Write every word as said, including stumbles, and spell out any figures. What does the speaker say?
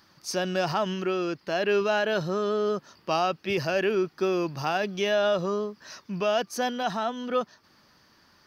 सन हाम्रो तरवार हो पापीहरूको भाग्य हो वचन हाम्रो